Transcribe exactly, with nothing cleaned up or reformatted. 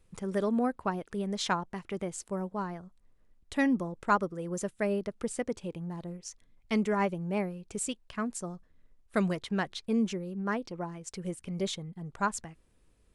a little more quietly in the shop after this for a while. Turnbull probably was afraid of precipitating matters, and driving Mary to seek counsel, from which much injury might arise to his condition and prospect.